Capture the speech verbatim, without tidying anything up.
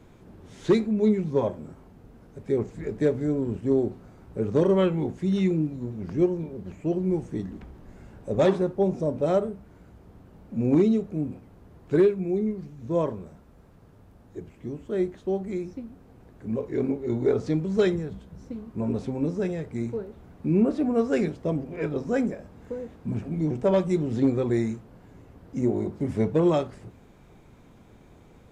cinco moinhos de Dorna. Até, até ver o senhor, as Dornas, meu filho e um, o professor do meu filho. Abaixo da Ponte Santar, moinho com três moinhos de Dorna. É porque eu sei que estou aqui. Sim. Que não, eu, eu era sempre Zenhas. Sim. Não nascemos na Zenha aqui. Pois. Não nascemos na Zenha, estamos, era Zenha. Pois. Mas como eu estava aqui vizinho dali, e eu, eu fui para lá.